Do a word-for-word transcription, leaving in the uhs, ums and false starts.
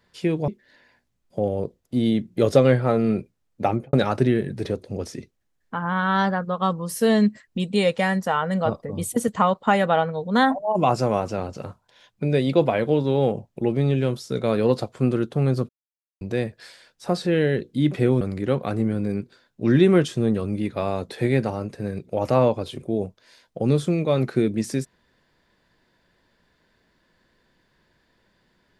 키우고 어, 이 여장을 한 남편의 아들들이었던 거지. 아, 나 너가 무슨 미디어 얘기하는지 아는 것 아, 같아. 어. 미세스 다우파이어 말하는 거구나? 어, 맞아, 맞아, 맞아. 근데 이거 말고도 로빈 윌리엄스가 여러 작품들을 통해서 근데 사실 이 배우 연기력 아니면은 울림을 주는 연기가 되게 나한테는 와닿아가지고 어느 순간 그 미스